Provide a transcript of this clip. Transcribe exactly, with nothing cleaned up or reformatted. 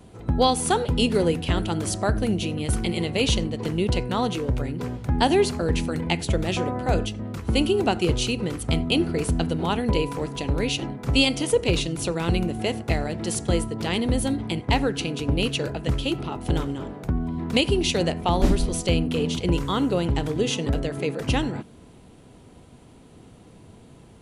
While some eagerly count on the sparkling genius and innovation that the new technology will bring, others urge for an extra measured approach, thinking about the achievements and increase of the modern-day fourth generation. The anticipation surrounding the fifth era displays the dynamism and ever-changing nature of the K-pop phenomenon, making sure that followers will stay engaged in the ongoing evolution of their favorite genre.